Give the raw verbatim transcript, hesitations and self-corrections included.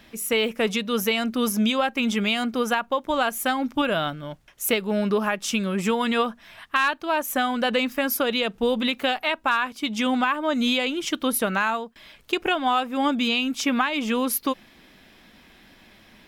cerca de duzentos mil atendimentos à população por ano. Segundo Ratinho Júnior, a atuação da Defensoria Pública é parte de uma harmonia institucional que promove um ambiente mais justo